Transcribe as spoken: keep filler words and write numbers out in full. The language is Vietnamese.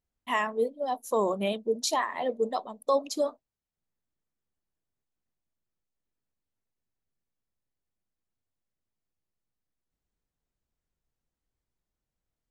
Hàng ví dụ như là phở này, bún chả hay là bún đậu mắm tôm chưa?